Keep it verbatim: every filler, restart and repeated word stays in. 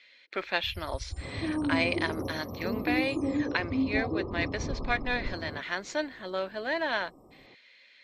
professionals. I am Anne Ljungberg. I'm here with my business partner, Helena Hansen. Hello, Helena.